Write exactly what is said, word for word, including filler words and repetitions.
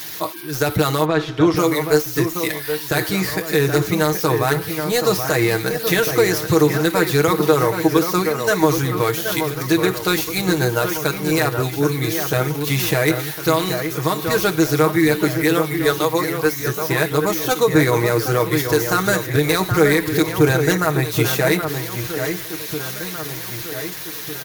zaplanować dużą inwestycję. Takich dofinansowań nie dostajemy. Ciężko jest porównywać rok do roku, bo są inne możliwości. Gdyby ktoś inny, na przykład nie ja, był burmistrzem dzisiaj, to on wątpię, żeby zrobił jakąś wielomilionową inwestycję, no bo z czego by ją miał zrobić? Te same by miał projekty, które my mamy dzisiaj.